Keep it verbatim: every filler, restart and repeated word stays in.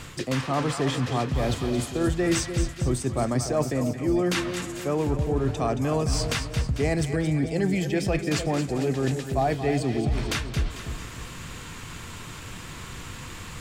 and Conversation podcast released Thursdays, hosted by myself, Andy Bueller, fellow reporter Todd Millis. Dan is bringing you interviews just like this one, delivered five days a week.